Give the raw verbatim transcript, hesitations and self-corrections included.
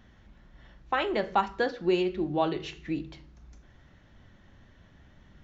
find the fastest way to Wallich Street